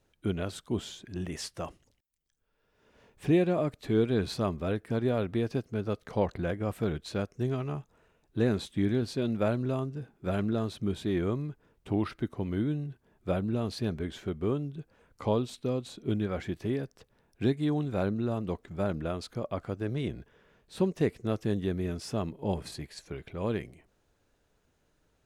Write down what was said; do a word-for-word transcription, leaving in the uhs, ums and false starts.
Unescos lista. Flera aktörer samverkar i arbetet med att kartlägga förutsättningarna. Länsstyrelsen Värmland, Värmlands museum, Torsby kommun, Värmlands hembygdsförbund, Karlstads universitet, Region Värmland och Värmländska akademin som tecknat en gemensam avsiktsförklaring.